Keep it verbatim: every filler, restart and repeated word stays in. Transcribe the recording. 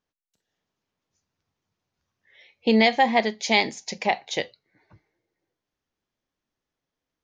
He never had a chance to catch it.